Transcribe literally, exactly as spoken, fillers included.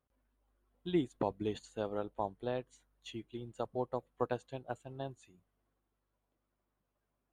Lees published several pamphlets, chiefly in support of Protestant ascendancy.